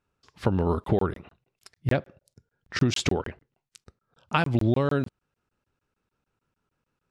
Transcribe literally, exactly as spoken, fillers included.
from a recording. Yep, true story. I've learned